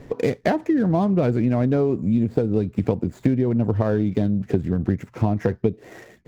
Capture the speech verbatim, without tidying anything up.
After your mom dies, you know, I know you said like you felt the studio would never hire you again because you were in breach of contract, but